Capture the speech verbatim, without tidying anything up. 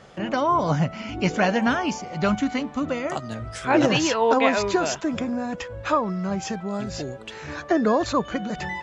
At all. It's rather nice, don't you think, Pooh Bear? How did we all get over? I was just thinking that. How nice it was. And also, Piglet,